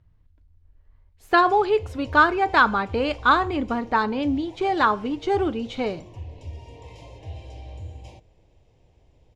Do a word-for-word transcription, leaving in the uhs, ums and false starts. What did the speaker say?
સામૂહિક સ્વીકાર્યતા માટે આ નિર્ભરતાને નીચે લાવવી જરૂરી છે.